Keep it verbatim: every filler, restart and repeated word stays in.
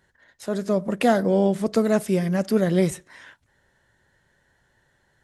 sobre todo porque hago fotografía de naturaleza.